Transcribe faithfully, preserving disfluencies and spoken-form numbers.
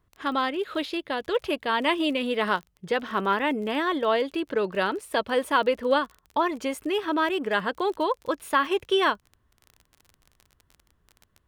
हमारी खुशी का तो ठिकाना ही नहीं रहा जब हमारा नया लॉयल्टी प्रोग्राम सफल साबित हुआ और जिसने हमारे ग्राहकों को उत्साहित किया।